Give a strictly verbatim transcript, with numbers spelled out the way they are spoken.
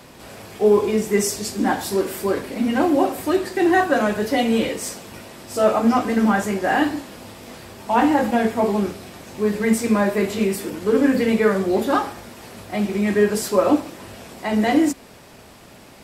Or is this just an absolute fluke? And you know what? Flukes can happen over ten years. So I'm not minimising that. I have no problem with rinsing my veggies with a little bit of vinegar and water and giving it a bit of a swirl. And that is